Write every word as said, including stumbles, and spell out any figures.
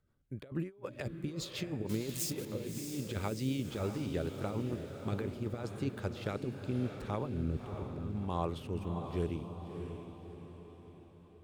W F P یَس چھِ وۄمید زِ ٲبی جہاز یِیہِ جلدٕیہ یَلہٕ ترٛاونہٕ، مگر حِفاظتی خدشاتو کِنۍ تھاون نہٕ تُرک مال سوزُن جٲری۔